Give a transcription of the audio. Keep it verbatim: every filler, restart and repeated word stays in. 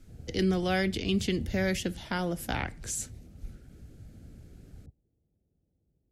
in the large ancient parish of Halifax.